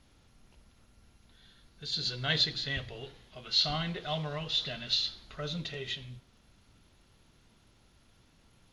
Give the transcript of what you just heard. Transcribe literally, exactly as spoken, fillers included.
This is a nice example of a signed Elmero Stennis presentation